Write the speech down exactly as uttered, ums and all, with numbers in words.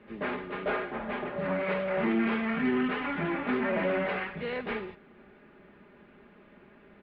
Debbie.